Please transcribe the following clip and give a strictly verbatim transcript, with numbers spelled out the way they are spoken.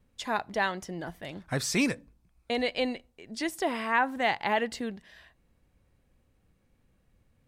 chopped down to nothing. I've seen it. And and just to have that attitude,